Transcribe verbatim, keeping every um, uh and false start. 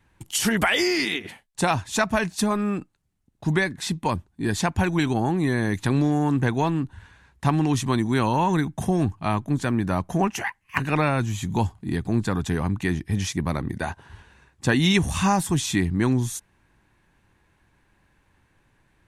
출발! 자, 샵 팔천구백십 번, 예, 샵 팔구일공, 예, 장문 백 원, 단문 오십 원이고요. 그리고 콩, 아, 공짜입니다. 콩을 쫙 깔아주시고, 예, 공짜로 저희와 함께 해주시기 바랍니다. 자, 이화소 씨, 명수,